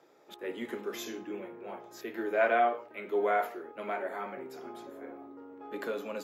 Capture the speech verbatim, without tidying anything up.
that you can pursue doing once. Figure that out and go after it, no matter how many times you fail. Because when it's